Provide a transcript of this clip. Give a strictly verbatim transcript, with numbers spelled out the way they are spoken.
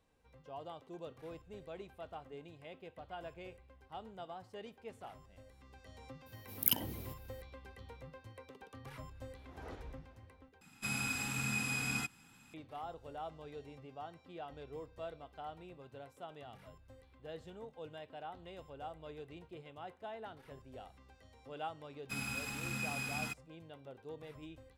चौदह अक्टूबर को इतनी बड़ी फतह देनी है कि पता लगे हम नवाज शरीफ के साथ हैं। बार गुलाम मोइनुद्दीन दीवान की आमिर रोड पर मकामी मदरसा में आमद। दर्जनों उलमा कराम ने गुलाम मोइनुद्दीन की हिमायत का ऐलान कर दिया। गुलाम मोइनुद्दीन ने स्कीम नंबर दो में भी